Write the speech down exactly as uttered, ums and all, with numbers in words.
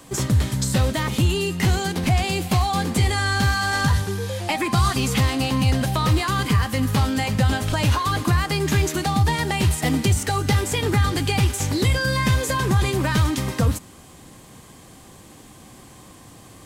so that he could pay for dinner. Everybody's hanging in the farmyard, having fun, they're gonna play hard, grabbing drinks with all their mates and disco dancing round the gates. Little lambs are running round, goats